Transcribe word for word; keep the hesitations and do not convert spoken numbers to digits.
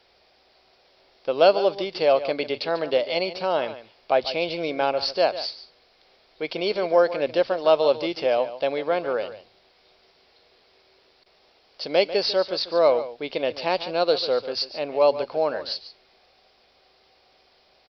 The level of detail can be determined at any time by changing the amount of steps. We can even work in a different level of detail than we render in. To make this surface grow, we can attach another surface and weld the corners.